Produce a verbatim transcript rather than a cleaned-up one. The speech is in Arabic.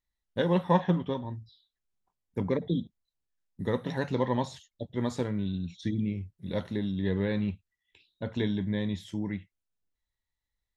ايوه بقولك حوار حلو طبعا. طب جربت ال- جربت الحاجات اللي بره مصر، اكل مثلا الصيني، الاكل الياباني، الاكل اللبناني، السوري؟